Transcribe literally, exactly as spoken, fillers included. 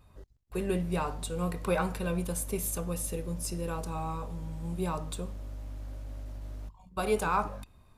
quello è il viaggio, no? Che poi anche la vita stessa può essere considerata un, un viaggio, con varie tappe.